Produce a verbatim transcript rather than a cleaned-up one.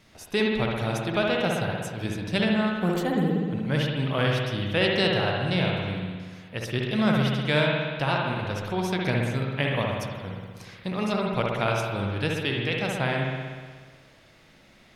Aus dem Podcast über Data Science. Wir sind Helena und Janine und möchten euch die Welt der Daten näher bringen. Es wird immer wichtiger, Daten in das große Ganze einordnen zu können. In unserem Podcast wollen wir deswegen Data Science